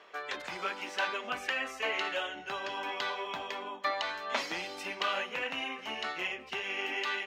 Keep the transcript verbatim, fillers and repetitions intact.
yatwibagizaga amasezerano imitima yari yihebye